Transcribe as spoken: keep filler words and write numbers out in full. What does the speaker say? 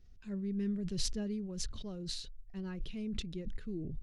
I remember the study was close, and I came to get cool.